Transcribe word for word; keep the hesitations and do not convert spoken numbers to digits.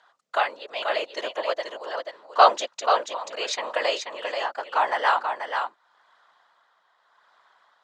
காண்கிமைகளை திருப்புவதன் மூலம் கான்ஜெக்டிவ் கான்ஜெக்டிவேஷன்களை நிலையாக காணலாம் காணலாம்